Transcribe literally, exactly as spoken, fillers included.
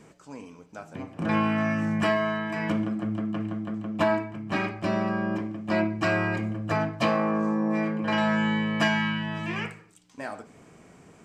clean with nothing. Now, the